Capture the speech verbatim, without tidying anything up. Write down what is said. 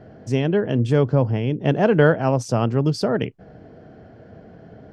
Xander and Joe Cohane, and editor Alessandra Lusardi.